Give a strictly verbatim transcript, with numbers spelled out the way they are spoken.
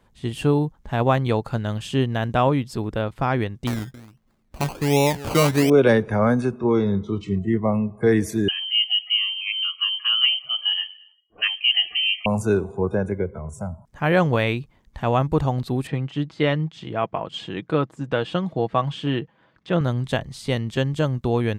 指出台湾有可能是南岛语族的发源地。他说，希望是未来台湾是多元的族群地方，可以是方式活在这个岛上。他认为台湾不同族群之间只要保持各自的生活方式，就能展现真正多元